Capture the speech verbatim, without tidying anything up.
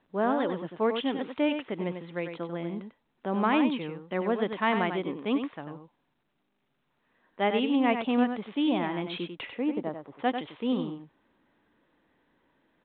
Well, it was a fortunate mistake, said Missus Rachel Lynde, though, mind you, there was a time I didn't think so. That evening I came up to see Anne, and she treated us to such a scene.